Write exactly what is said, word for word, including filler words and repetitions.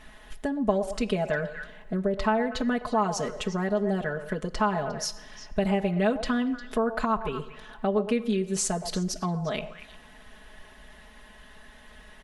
Put them both together and retired to my closet to write a letter for the tiles, but having no time for a copy, I will give you the substance only.